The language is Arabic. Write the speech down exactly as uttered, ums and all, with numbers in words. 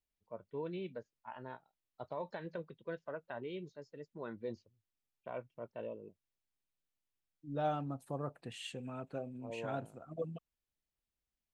كرتوني، بس انا اتوقع ان انت ممكن تكون اتفرجت عليه، مسلسل اسمه انفينسيبل. مش عارف اتفرجت عليه ولا لا. لا ما اتفرجتش، ما ت- مش هو عارف اول مرة.